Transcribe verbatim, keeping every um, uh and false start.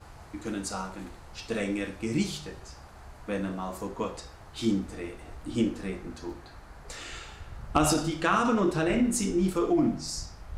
wir können sagen, strenger gerichtet, wenn er mal vor Gott hintre hintreten tut. Also die Gaben und Talente sind nie für uns.